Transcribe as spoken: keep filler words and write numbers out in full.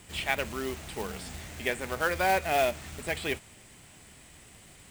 Chateaubrou Tours. You guys ever heard of that? Uh, it's actually a